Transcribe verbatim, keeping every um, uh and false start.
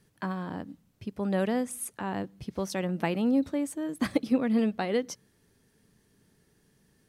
uh, people notice, uh, people start inviting you places that you weren't invited to.